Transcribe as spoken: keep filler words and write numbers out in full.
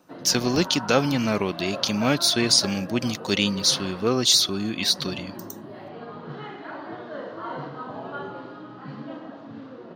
Це великі давні народи, які мають своє самобутнє коріння, свою велич, свою історію.